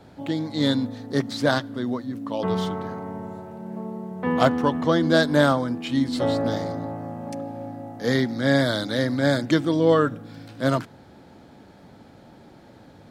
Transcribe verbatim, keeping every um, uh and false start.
walking in exactly what you've called us to do. I proclaim that now in Jesus' name. Amen. Amen. Give the Lord an applause.